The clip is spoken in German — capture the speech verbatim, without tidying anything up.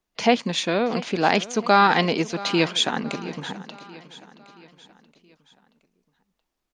technische und vielleicht sogar eine esoterische Angelegenheit.